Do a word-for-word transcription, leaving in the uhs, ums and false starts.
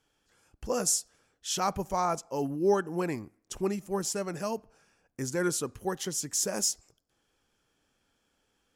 Plus, Shopify's award-winning twenty-four seven help is there to support your success